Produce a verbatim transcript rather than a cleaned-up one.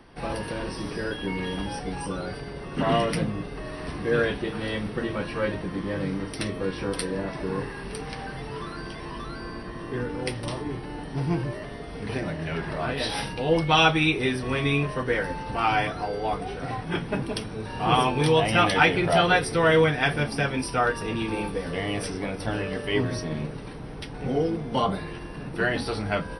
Final Fantasy character names, because uh, Cloud and Barret get named pretty much right at the beginning, with Tifa shortly after. Barret, old Bobby. You're saying like no drops. Yes. Old Bobby is winning for Barret by a long shot. um, we will tell. I can tell that story when F F seven starts and you name Barret. Variance is going to turn in your favor soon. Old Bobby. Variance doesn't have